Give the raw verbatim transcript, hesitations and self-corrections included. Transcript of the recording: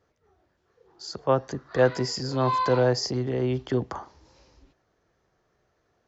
сваты пятый сезон вторая серия ютуб